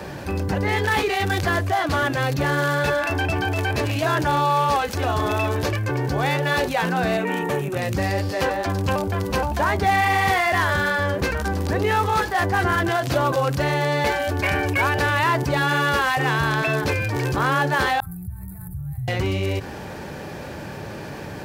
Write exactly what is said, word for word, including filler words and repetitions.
Adena ire mtasema na gya Iyo no syo Wena gya no ewi wendete Sanjera Nyo gote kana no sogote Kana ya tiara Mada yo